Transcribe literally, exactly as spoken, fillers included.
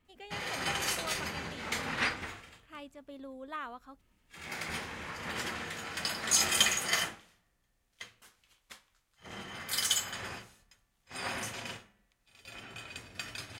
นี่ก็ยังเห็นเป็นตัวปกติใครจะไปรู้ล่ะว่าเขา